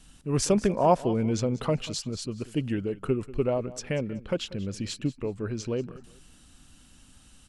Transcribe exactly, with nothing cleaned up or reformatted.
There was something awful in his unconsciousness of the figure that could have put out its hand and touched him as he stooped over his labor.